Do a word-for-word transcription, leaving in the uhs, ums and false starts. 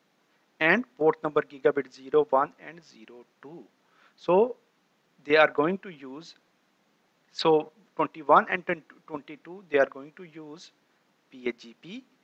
and port number gigabit zero one and zero two. So they are going to use, so twenty-one and twenty-two they are going to use P H G P,